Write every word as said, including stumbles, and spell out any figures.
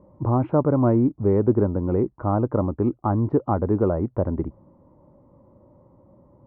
ഭാഷാപരമായി വേദഗ്രന്ഥങ്ങളെ കാലക്രമത്തിൽ അഞ്ച് അടരുകളായി തരംതിരിക്കും.